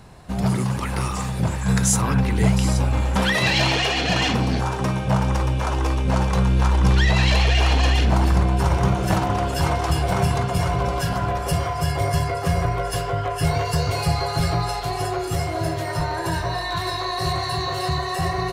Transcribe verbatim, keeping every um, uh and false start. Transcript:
किसान के लिए